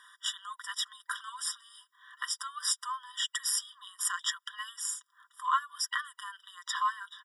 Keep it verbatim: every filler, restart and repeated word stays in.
She looked at me closely, as though astonished to see me in such a place, for I was elegantly attired.